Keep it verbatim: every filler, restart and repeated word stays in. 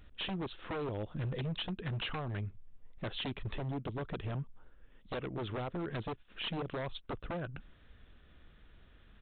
She was frail and ancient and charming, as she continued to look at him, yet it was rather as if she had lost the thread.